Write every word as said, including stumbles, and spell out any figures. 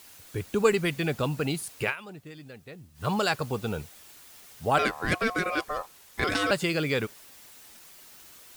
పెట్టుబడి పెట్టిన company scam అని తేలిందంటే నమ్మలేకపోతున్నాను. వాళ్ళు చేయగలిగారు.